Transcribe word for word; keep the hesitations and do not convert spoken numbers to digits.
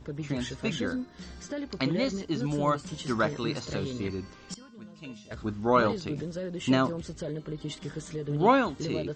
transfigure, and this is more directly associated with kingship, with royalty. Now, royalty